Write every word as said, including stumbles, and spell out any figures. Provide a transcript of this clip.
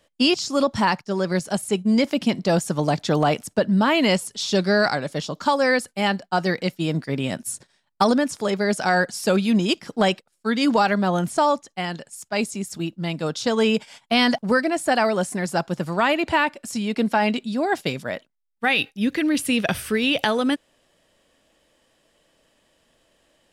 Each little pack delivers a significant dose of electrolytes, but minus sugar, artificial colors, and other iffy ingredients. Element's flavors are so unique, like fruity watermelon salt and spicy sweet mango chili. And we're going to set our listeners up with a variety pack so you can find your favorite. Right. You can receive a free Element